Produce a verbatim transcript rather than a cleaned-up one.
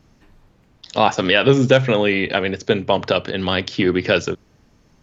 Awesome. Yeah, this is definitely, I mean, it's been bumped up in my queue because of